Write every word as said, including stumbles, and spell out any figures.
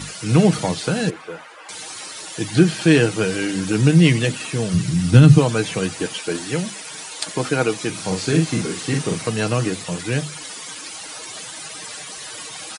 non française de faire, de mener une action d'information et de persuasion pour faire adopter le français, si possible, comme première langue étrangère